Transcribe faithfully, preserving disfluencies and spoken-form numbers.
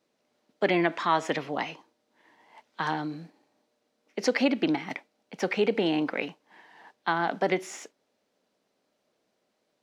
but in a positive way. Um, it's okay to be mad. It's okay to be angry. Uh, but it's